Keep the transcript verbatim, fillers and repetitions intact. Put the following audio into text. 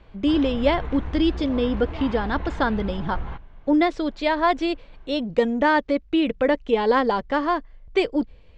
D लेइयै उत्तरी चेन्नई बक्खी जाना पसंद नेईं हा। उ'न्नै सोचेआ हा जे एह् गंदा ते भीड़ भड़क्के आह्‌ला लाका हा ते